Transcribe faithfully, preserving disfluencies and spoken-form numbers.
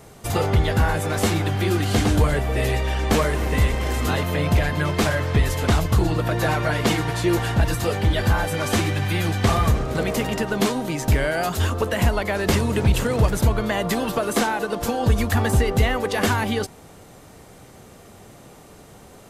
Look in your eyes and I see the beauty. You worth it, worth it. Cause life ain't got no purpose, but I'm cool if I die right here with you. I just look in your eyes and I see the view. uh, Let me take you to the movies, girl. What the hell I gotta do to be true? I've been smoking mad dubs by the side of the pool, and you come and sit down with your high heels.